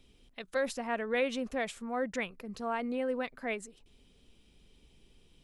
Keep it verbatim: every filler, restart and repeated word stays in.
At first I had a raging thirst for more drink until I nearly went crazy.